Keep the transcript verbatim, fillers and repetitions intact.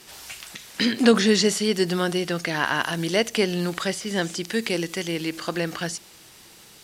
Donc j'ai essayé de demander donc à, à, à Milette qu'elle nous précise un petit peu quels étaient les, les problèmes principaux